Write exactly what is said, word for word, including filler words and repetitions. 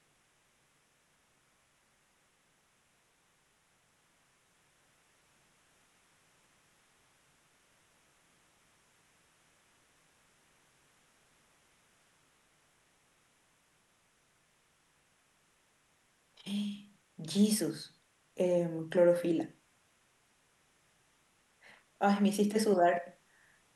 Jesus, em, clorofila. Ay, me hiciste sudar.